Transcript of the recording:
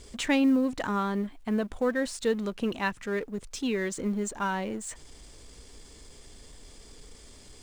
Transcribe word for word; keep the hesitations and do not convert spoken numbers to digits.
The train moved on, and the porter stood looking after it with tears in his eyes.